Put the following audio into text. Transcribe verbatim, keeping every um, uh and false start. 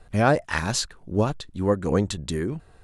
May I ask what you are going to do?